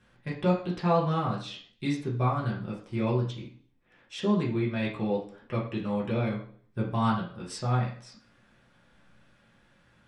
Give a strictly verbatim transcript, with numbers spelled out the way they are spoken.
If Doctor Talmage is the Barnum of theology, surely we may call Doctor Nordau the Barnum of science.